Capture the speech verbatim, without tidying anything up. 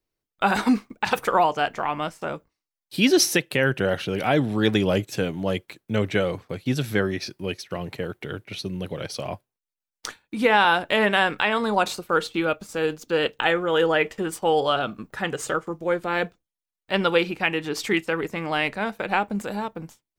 um, after all that drama. So he's a sick character, actually. Like, I really liked him. Like, no joke. Like, he's a very like strong character, just in like what I saw. Yeah, and um, I only watched the first few episodes, but I really liked his whole um kind of surfer boy vibe, and the way he kind of just treats everything like, oh, if it happens, it happens.